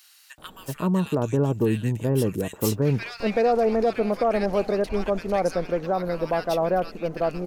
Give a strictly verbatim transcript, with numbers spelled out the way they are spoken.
Am aflat de la doi dintre elevii absolvenți. În perioada imediat următoare mă voi pregăti în continuare pentru examenele de bacalaureat și pentru admiterea